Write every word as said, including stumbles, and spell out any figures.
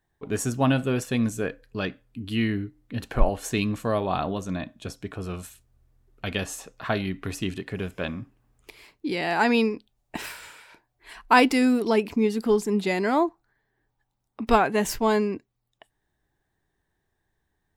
This is one of those things that, like, you had put off seeing for a while, wasn't it? Just because of, I guess, how you perceived it could have been. Yeah, I mean, I do like musicals in general, but this one,